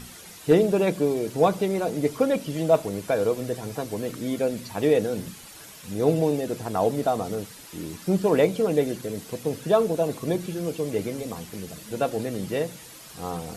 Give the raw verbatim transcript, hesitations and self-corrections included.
개인들의 그 동학개미란 이게 금액 기준이다 보니까 여러분들이 항상 보면 이런 자료에는 내용문에도 다 나옵니다만은 순서로 랭킹을 매길 때는 보통 수량보다는 금액 기준으로 좀 매기는 게 많습니다. 그러다 보면 이제 아,